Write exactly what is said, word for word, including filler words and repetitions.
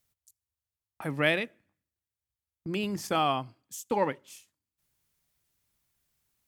I read it. Means uh, storage.